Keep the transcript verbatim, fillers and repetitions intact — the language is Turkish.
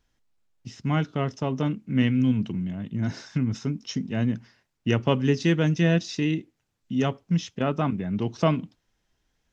İsmail Kartal'dan memnundum ya. İnanır mısın? Çünkü yani yapabileceği bence her şeyi yapmış bir adamdı. Yani doksan